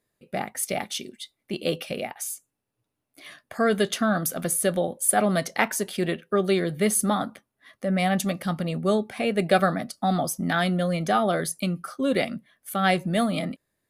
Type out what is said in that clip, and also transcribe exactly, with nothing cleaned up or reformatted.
back statute, the A K S. Per the terms of a civil settlement executed earlier this month, the management company will pay the government almost nine million dollars, including five million dollars